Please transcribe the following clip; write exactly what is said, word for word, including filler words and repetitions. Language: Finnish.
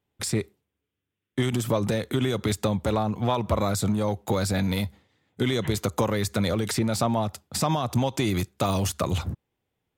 Yhdysvaltojen yliopistoon pelaan Valparaison joukkueeseen, niin yliopistokorista, niin oliko siinä samat, samat motiivit taustalla?